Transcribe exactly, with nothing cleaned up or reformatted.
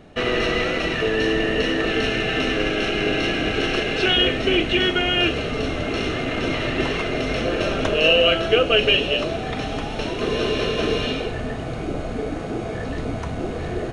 Safety, Jimmy! Oh, I've got my mission.